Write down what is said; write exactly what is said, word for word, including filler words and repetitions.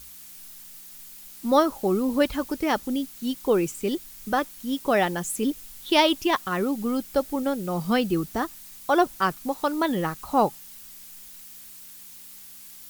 মই সৰু হৈ থাকোঁতে আপুনি কি কৰিছিল বা কি কৰা নাছিল সেয়া এতিয়া আৰু গুৰুত্বপূৰ্ণ নহয় দেউতা। অলপ আত্মসন্মান ৰাখক!